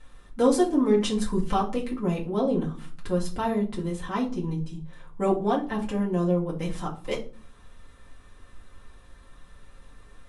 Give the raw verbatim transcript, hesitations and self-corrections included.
Those of the merchants who thought they could write well enough to aspire to this high dignity wrote one after another what they thought fit.